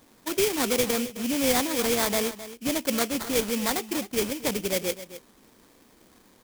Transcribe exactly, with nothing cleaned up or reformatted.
புதிய நபரிடம் இனிமையான உரையாடல் எனக்கு மகிழ்ச்சியையும் மன திருப்தியையும் தருகிறது.